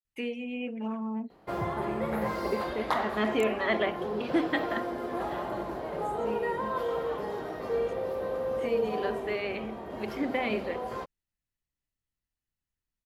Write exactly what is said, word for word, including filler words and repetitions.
Sí, no, hay una tristeza nacional aquí. Sí, sí, lo sé. Mucha gente ahí